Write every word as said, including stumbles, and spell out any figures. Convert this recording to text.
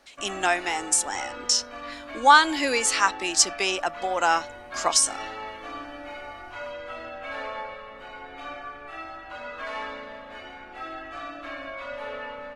in no man's land, one who is happy to be a border crosser.